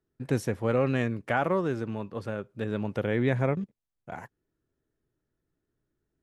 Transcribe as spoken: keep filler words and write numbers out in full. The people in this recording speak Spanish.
¿Se fueron en carro desde Mon- o sea, desde Monterrey viajaron? Ah,